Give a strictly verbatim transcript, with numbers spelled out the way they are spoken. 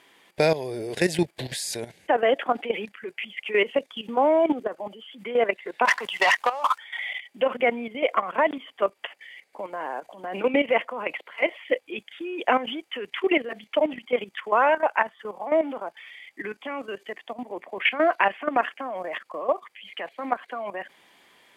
par euh, Réseau Pousse. Ça va être un périple puisque effectivement nous avons décidé avec le parc du Vercors d'organiser un rallye stop qu'on a, qu'on a nommé Vercors Express et qui invite tous les habitants du territoire à se rendre le quinze septembre prochain à Saint-Martin-en-Vercors, puisqu'à Saint-Martin-en-Vercors,